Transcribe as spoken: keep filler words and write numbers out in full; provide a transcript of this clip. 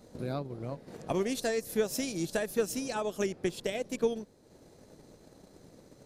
Ja, aber ja. Aber wie ist das jetzt für Sie? Ist das für Sie auch ein bisschen Bestätigung,